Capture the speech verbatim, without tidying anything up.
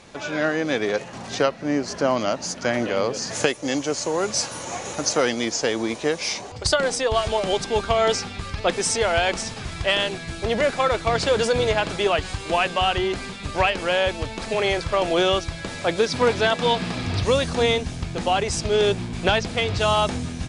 Imaginary and idiot. Japanese donuts, dangos, fake ninja swords. That's very Nisei weekish. We're starting to see a lot more old school cars, like the C R X. And when you bring a car to a car show, it doesn't mean you have to be like wide body, bright red with twenty inch chrome wheels. Like this, for example, it's really clean, the body's smooth, nice paint job.